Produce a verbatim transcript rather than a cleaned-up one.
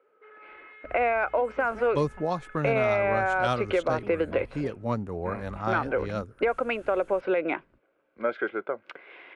Eh, och sen så Both Washburn and I rushed out of the stateroom. He at one door and I at the other. Jag kommer inte hålla på så länge. När ska jag sluta?